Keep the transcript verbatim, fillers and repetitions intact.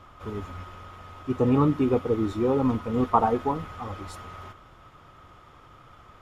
I tenir l'antiga previsió de mantenir el paraigua a la vista.